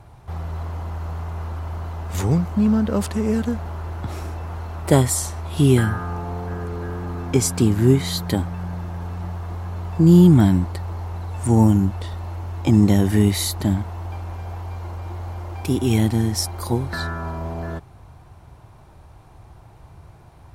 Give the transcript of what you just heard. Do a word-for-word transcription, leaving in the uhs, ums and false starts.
Wohnt niemand auf der Erde? Das hier ist die Wüste. Niemand wohnt in der Wüste. Die Erde ist groß.